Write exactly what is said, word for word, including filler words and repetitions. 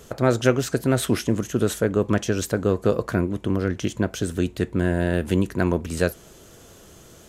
Natomiast Grzegorz Schetyna słusznie wrócił do swojego macierzystego okręgu. Tu może liczyć na przyzwoity wynik na mobilizację.